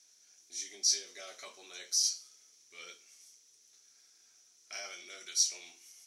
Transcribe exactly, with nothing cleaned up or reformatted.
As you can see, I've got a couple nicks, but I haven't noticed them